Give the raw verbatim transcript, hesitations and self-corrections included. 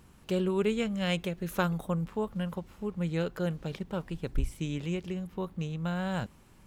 แกรู้ได้ยังไงแกไปฟังคนพวกนั้นเขาพูดมาเยอะเกินไปหรือเปล่าแกอย่าไปซีเรียสเรื่องพวกนี้มาก